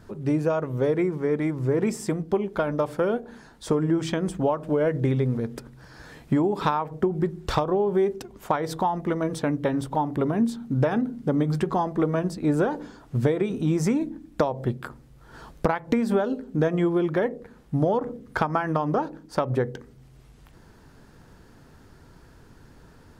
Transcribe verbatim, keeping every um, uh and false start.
These are very, very, very simple kind of a solutions what we are dealing with. You have to be thorough with fives complements and tens complements. Then the mixed complements is a very easy topic. Practice well, then you will get more command on the subject.